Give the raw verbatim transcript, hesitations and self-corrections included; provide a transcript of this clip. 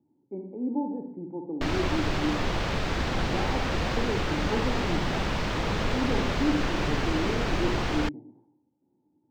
enables his people to live with him. God's authority over him enables his people to live with him.